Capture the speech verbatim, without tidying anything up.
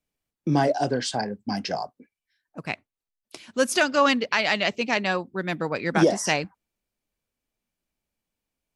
my other side of my job. Okay. Let's don't go into, I, I think I know, remember what you're about yes. to say.